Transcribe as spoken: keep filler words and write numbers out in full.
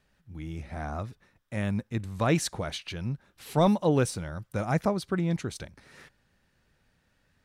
We have an advice question from a listener that I thought was pretty interesting.